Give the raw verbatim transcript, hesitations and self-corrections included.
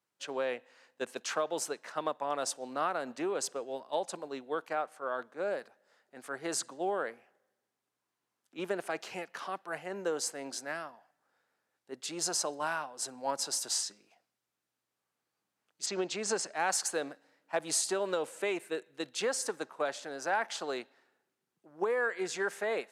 a way that the troubles that come upon us will not undo us, but will ultimately work out for our good and for his glory. Even if I can't comprehend those things now, that Jesus allows and wants us to see. You see, when Jesus asks them, have you still no faith? The, the gist of the question is actually, where is your faith?